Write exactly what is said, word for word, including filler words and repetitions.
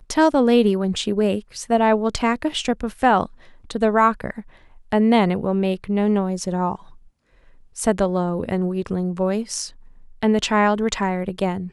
Tell the lady when she wakes that I will tack a strip of felt to the rocker, and then it will make no noise at all," said the low and wheedling voice, and the child retired again.